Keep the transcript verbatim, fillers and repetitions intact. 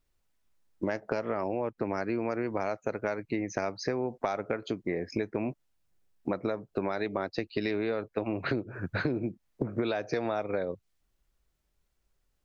मैं कर रहा हूँ, और तुम्हारी उम्र भी भारत सरकार के हिसाब से वो पार कर चुकी है, इसलिए तुम, मतलब तुम्हारी बाँछें खिली हुई और तुम गुलाचे मार रहे हो।